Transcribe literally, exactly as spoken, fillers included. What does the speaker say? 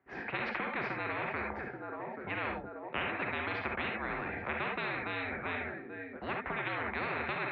Please focus on that offense. You know, I didn't think they missed a beat, really. I thought they, they, they looked pretty darn good. I thought